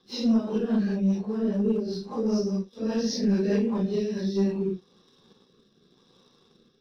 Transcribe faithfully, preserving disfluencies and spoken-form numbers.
sinakuranganiye kubona wibaza uko bagapfa sinagari kongera hazenguruka